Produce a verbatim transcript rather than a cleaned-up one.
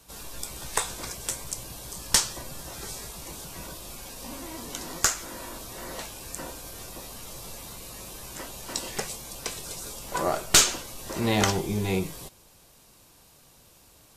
Right, now you need